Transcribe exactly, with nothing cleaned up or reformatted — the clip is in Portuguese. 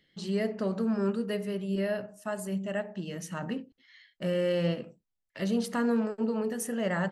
dia todo mundo deveria fazer terapia, sabe? É, a gente está num mundo muito acelerado,